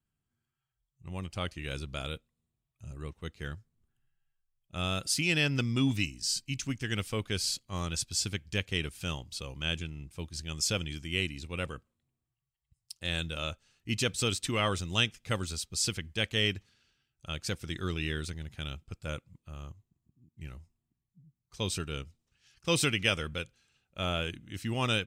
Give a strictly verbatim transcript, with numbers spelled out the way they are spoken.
I want to talk to you guys about it uh, real quick here. Uh, C N N The Movies. Each week they're going to focus on a specific decade of film. So imagine focusing on the seventies or the eighties, whatever. And uh, each episode is two hours in length, covers a specific decade, uh, except for the early years. I'm going to kind of put that, uh, you know, closer to closer together. But uh, if you want to